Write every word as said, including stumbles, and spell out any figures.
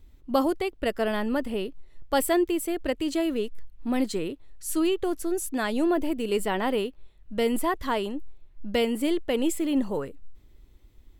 बहुतेक प्रकरणांमध्ये, पसंतीचे प्रतिजैविक म्हणजे सुई टोचून स्नायूमध्ये दिले जाणारे बेन्झाथाईन बेन्झिलपेनिसिलिन होय.